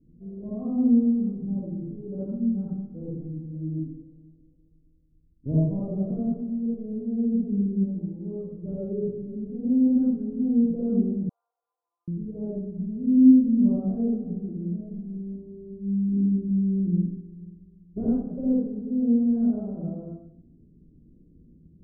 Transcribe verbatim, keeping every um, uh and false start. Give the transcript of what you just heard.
الله من حيث لم يحتسبوا وقذف في قلوبهم الرعب يخربون بيوتهم بأيديهم وأيدي المؤمنين فاعتزلونا